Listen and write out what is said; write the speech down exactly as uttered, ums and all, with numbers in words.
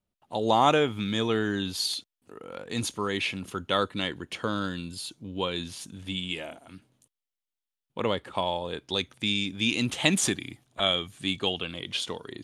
a lot of Miller's uh, inspiration for Dark Knight Returns was the uh, what do I call it? Like the the intensity of the Golden Age stories.